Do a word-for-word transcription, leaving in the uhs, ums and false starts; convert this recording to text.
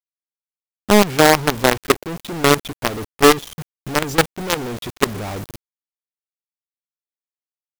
Um jarro vai frequentemente para o poço, mas é finalmente quebrado.